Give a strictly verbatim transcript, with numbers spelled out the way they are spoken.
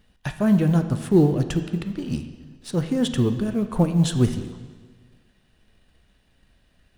I find you're not the fool I took you to be, so here's to a better acquaintance with you.